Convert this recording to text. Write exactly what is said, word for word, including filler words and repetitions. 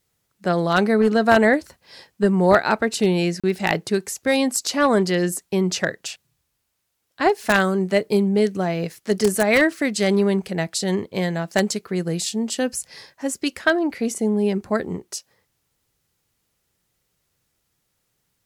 The longer we live on earth, the more opportunities we've had to experience challenges in church. I've found that in midlife, the desire for genuine connection and authentic relationships has become increasingly important.